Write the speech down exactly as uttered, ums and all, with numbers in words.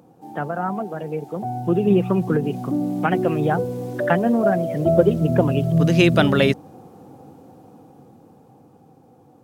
தவறாமல் வரவேற்கும் புதுகை எஃப்எம் குழுவிற்கும் வணக்கம் ஐயா. கண்ணனூரானை சந்திப்பதில் மிக்க மகிழ்ச்சி. புதுகை பண்பலை